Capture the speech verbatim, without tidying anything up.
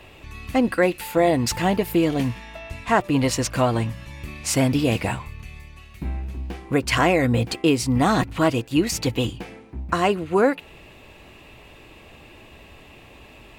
And great friends kind of feeling. Happiness is calling. San Diego. Retirement is not what it used to be. I worked